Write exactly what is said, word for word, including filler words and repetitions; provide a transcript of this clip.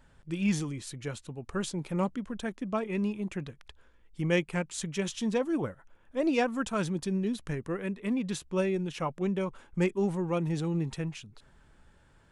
The easily suggestible person cannot be protected by any interdict. He may catch suggestions everywhere. Any advertisement in the newspaper and any display in the shop window may overrun his own intentions.